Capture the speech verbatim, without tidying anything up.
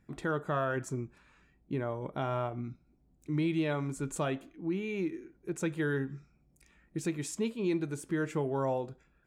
tarot cards and, you know, um, mediums. It's like we, it's like you're, it's like you're sneaking into the spiritual world